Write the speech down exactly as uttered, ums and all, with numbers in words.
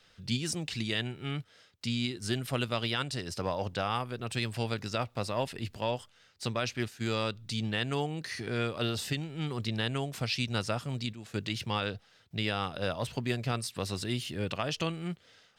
diesen Klienten die sinnvolle Variante ist. Aber auch da wird natürlich im Vorfeld gesagt, pass auf, ich brauche zum Beispiel für die Nennung, also das Finden und die Nennung verschiedener Sachen, die du für dich mal näher ausprobieren kannst, was weiß ich, drei Stunden.